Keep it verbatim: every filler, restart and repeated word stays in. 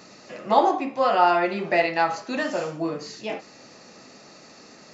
normal people are already bad enough students are the worst